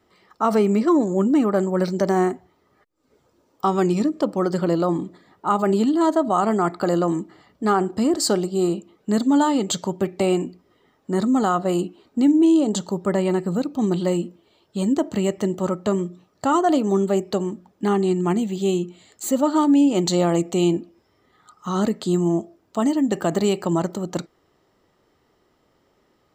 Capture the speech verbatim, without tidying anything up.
அவை மிகவும் உண்மையுடன் ஒளிர்ந்தன. அவன் இருந்த பொழுதுகளிலும் அவன் இல்லாத வார நாட்களிலும் நான் பெயர் சொல்லியே நிர்மலா என்று கூப்பிட்டேன். நிர்மலாவை நிம்மி என்று கூப்பிட எனக்கு விருப்பமில்லை. எந்த பிரியத்தின் பொருட்டும் காதலை முன்வைத்தும் நான் என் மனைவியை சிவகாமி என்றே அழைத்தேன். ஆறு கிமு பனிரெண்டு கதிரியக்க மருத்துவத்திற்கு